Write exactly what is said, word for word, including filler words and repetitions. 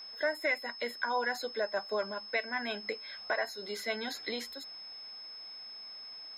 francesa es ahora su plataforma permanente para sus diseños listos.